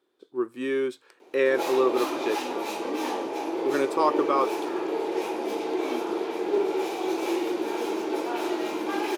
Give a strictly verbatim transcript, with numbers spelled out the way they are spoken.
reviews, and a little bit of predictions. We're going to talk about